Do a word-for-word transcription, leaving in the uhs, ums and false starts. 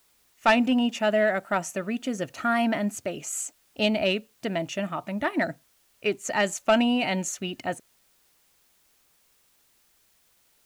finding each other across the reaches of time and space in a dimension-hopping diner. It's as funny and sweet as